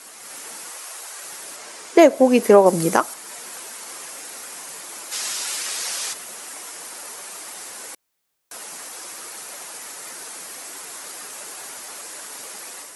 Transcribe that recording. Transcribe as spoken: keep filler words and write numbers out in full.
네, 고기 들어갑니다.